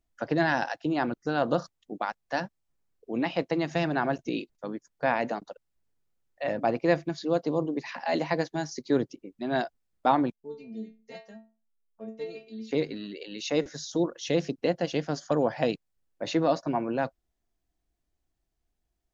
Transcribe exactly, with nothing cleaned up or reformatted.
فكده انا اكني عملت لها ضغط وبعتها، والناحيه التانيه فاهم انا عملت ايه، فبيفكها عادي عن طريق. آه بعد كده في نفس الوقت برضو بيتحقق لي حاجه اسمها السكيورتي، ان انا بعمل كودنج للداتا، وبالتالي اللي شايف اللي شايف الصور شايف الداتا شايفها اصفار وحايد، فشبه اصلا معمول لها